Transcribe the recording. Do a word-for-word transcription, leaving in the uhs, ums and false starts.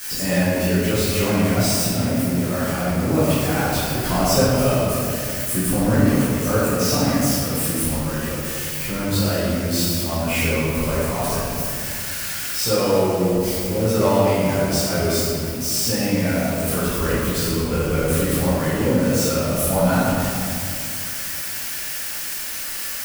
And if you're just joining us tonight, we are having a look at the concept of freeform radio, the art and science of freeform radio, terms I use on the show quite often. So, what does it all mean? I was, I was saying at the first break just a little bit about freeform radio as a format.